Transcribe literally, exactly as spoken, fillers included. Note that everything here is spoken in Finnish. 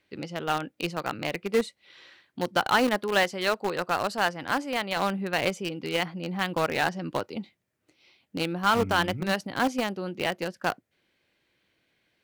kehittymisellä on isokan merkitys. Mutta aina tulee se joku, joka osaa sen asian ja on hyvä esiintyjä, niin hän korjaa sen potin. Niin me halutaan, mm-hmm. että myös ne asiantuntijat, jotka